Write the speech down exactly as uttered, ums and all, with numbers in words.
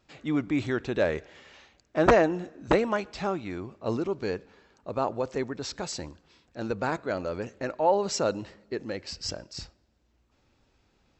you would be here today. And then they might tell you a little bit about what they were discussing and the background of it, and all of a sudden, it makes sense.